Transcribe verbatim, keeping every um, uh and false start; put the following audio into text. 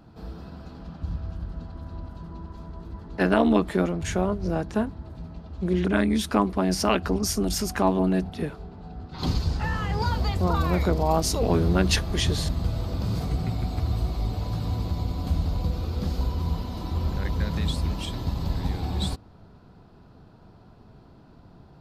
Neden bakıyorum şu an zaten. Güldüren yüz kampanyası akıllı sınırsız kablo net diyor. Amına koyayım, ağız oyundan çıkmışız.